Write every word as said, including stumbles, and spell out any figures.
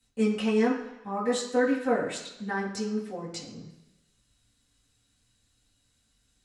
In camp, August thirty-first, nineteen fourteen.